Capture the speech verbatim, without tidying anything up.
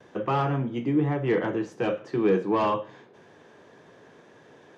At the bottom, you do have your other stuff too as well.